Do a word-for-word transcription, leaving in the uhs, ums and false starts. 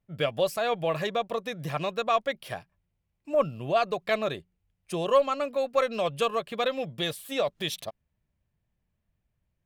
ବ୍ୟବସାୟ ବଢ଼ାଇବା ପ୍ରତି ଧ୍ୟାନ ଦେବା ଅପେକ୍ଷା ମୋ ନୂଆ ଦୋକାନରେ ଚୋରମାନଙ୍କ ଉପରେ ନଜର ରଖିବାରେ ମୁଁ ବେଶି ଅତିଷ୍ଠ।